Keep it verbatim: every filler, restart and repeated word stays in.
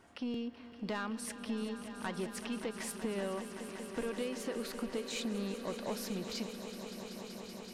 dámský a dětský textil. Prodej se uskuteční od osmi třicet